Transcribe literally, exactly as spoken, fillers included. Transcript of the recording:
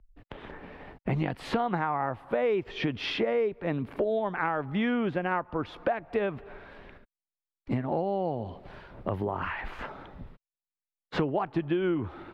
And yet somehow our faith should shape and form our views and our perspective in all of life. So what to do